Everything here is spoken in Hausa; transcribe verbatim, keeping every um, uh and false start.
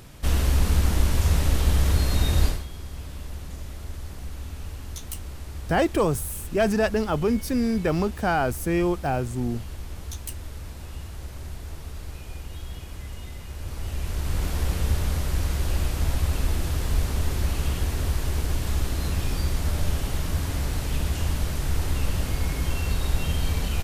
Titus ya ji daɗin abincin da muka sayo ɗazu.